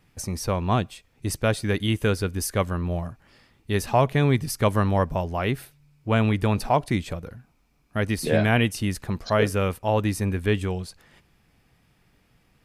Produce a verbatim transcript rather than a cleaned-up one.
so much, especially the ethos of discover more, is how can we discover more about life when we don't talk to each other, right? This yeah. humanity is comprised of all these individuals